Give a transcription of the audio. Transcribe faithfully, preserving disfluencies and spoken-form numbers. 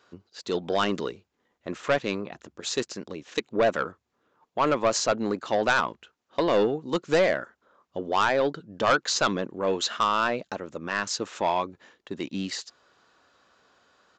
still blindly, and fretting at the persistently thick weather, one of us suddenly called out, "Hullo, look there!" A wild, dark summit rose high out of the mass of fog to the east.